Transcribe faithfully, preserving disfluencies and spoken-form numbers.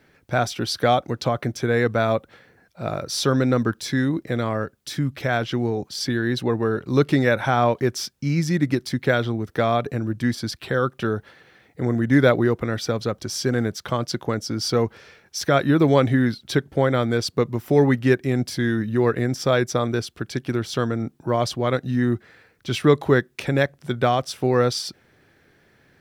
Pastor Scott. We're talking today about uh, sermon number two in our Too Casual series, where we're looking at how it's easy to get too casual with God and reduces character. And when we do that, we open ourselves up to sin and its consequences. So, Scott, you're the one who took point on this, but before we get into your insights on this particular sermon, Ross, why don't you just real quick connect the dots for us?